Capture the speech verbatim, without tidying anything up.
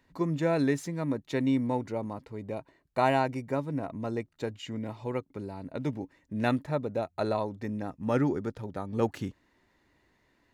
ꯀꯨꯝꯖꯥ ꯂꯤꯁꯤꯡ ꯑꯃ ꯆꯅꯤ ꯃꯧꯗ꯭ꯔꯥ ꯃꯥꯊꯣꯏꯗ ꯀꯥꯔꯥꯒꯤ ꯒꯚꯔꯅꯔ ꯃꯥꯂꯤꯛ ꯆꯖꯖꯨꯅ ꯍꯧꯔꯛꯄ ꯂꯥꯟ ꯑꯗꯨꯕꯨ ꯅꯝꯊꯕꯗ ꯑꯂꯥꯎꯗꯗꯤꯟꯅ ꯃꯔꯨꯑꯣꯏꯕ ꯊꯧꯗꯥꯡ ꯂꯧꯈꯤ꯫